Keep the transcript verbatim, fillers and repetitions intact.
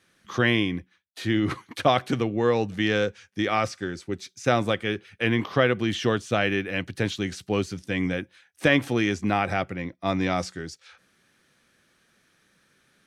crane to talk to the world via the Oscars, which sounds like a, an incredibly short-sighted and potentially explosive thing that thankfully is not happening on the Oscars.